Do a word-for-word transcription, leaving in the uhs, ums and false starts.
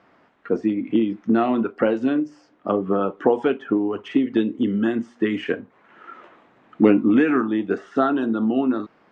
because he, he's now in the presence of a Prophet who achieved an immense station when literally the sun and the moon